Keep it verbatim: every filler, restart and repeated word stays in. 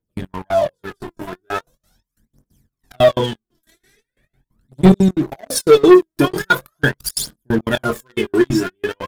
you know, routes or something like that. Um, you also don't have cramps for whatever freaking reason, you know.